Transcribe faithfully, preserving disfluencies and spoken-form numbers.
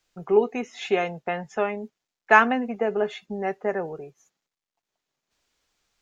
glutis ŝiajn pensojn, tamen videble ŝin ne teruris.